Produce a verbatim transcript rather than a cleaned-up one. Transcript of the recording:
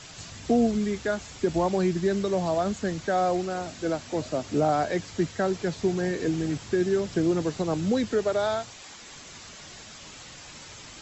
públicas, que podamos ir viendo los avances en cada una de las cosas. La ex fiscal que asume el ministerio se ve una persona muy preparada.